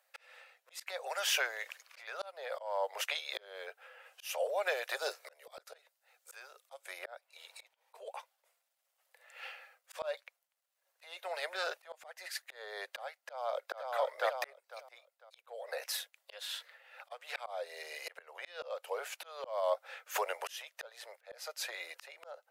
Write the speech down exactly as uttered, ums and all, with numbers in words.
Vi skal undersøge glæderne og måske øh, sorgerne, det ved man jo aldrig, ved at være i et kor. Frederik, det er ikke nogen hemmelighed. Det var faktisk øh, dig, der, der, der kom der, med den der, idé der, i går nat. Yes. Og vi har øh, evalueret og drøftet og fundet musik, der ligesom passer til temaet.